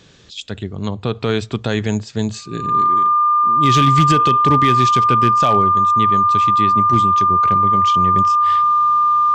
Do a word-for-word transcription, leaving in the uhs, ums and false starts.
Coś takiego. No to, to jest tutaj, więc, więc yy, jeżeli widzę, to trup jest jeszcze wtedy cały, więc nie wiem, co się dzieje z nim później, czy go kremują, czy nie, więc